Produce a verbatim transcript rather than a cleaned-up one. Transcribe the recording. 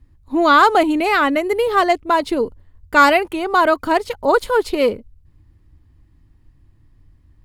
હું આ મહિને આનંદની હાલતમાં છું કારણ કે મારો ખર્ચ ઓછો છે.